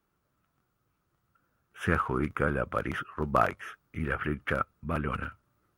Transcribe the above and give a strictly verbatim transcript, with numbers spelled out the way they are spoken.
Se adjudica la París-Roubaix y la Flecha Valona.